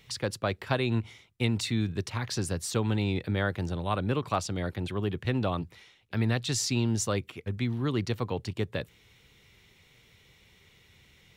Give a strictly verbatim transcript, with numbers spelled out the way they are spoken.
cuts by cutting into the taxes that so many Americans and a lot of middle-class Americans really depend on. I mean, that just seems like it'd be really difficult to get that.